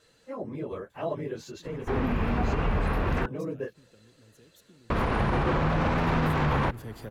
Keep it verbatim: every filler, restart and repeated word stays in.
Al Mueller, Alameda Sustainability Consultants, noted that